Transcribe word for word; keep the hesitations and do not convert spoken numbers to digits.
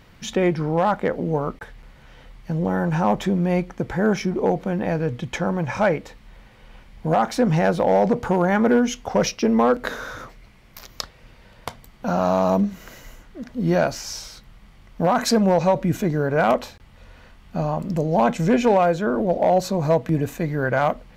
stage rocket work and learn how to make the parachute open at a determined height. Roxim has all the parameters, question mark. Um, yes, Roxim will help you figure it out. Um, the launch visualizer will also help you to figure it out.